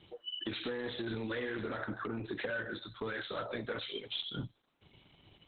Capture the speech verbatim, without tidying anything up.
experiences and layers that I can put into characters to play. So I think that's really interesting.